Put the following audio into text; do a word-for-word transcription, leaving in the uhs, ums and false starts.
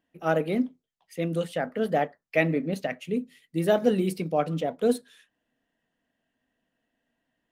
are again same those chapters that can be missed actually. These are the least important chapters.